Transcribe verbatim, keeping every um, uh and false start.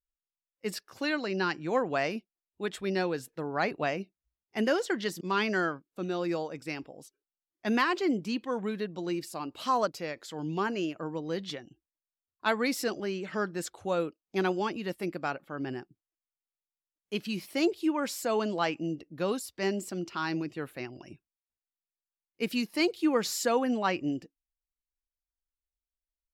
It's clearly not your way, which we know is the right way. And those are just minor familial examples. Imagine deeper-rooted beliefs on politics or money or religion. I recently heard this quote, and I want you to think about it for a minute. If you think you are so enlightened, go spend some time with your family. If you think you are so enlightened,